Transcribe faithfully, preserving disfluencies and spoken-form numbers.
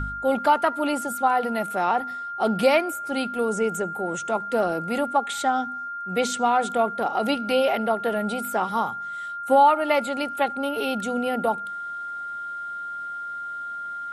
Kolkata police has filed an F I R against three close aides of Ghosh, Doctor Virupaksha Biswas, Doctor Avik Dey and Doctor Ranjit Saha, for allegedly threatening a junior doctor.